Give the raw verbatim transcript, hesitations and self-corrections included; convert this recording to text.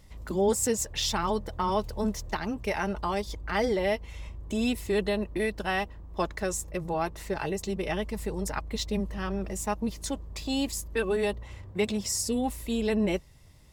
großes Shoutout und Danke an euch alle, die für den Ö drei Podcast Award für Alles Liebe Erika für uns abgestimmt haben. Es hat mich zutiefst berührt, wirklich so viele nette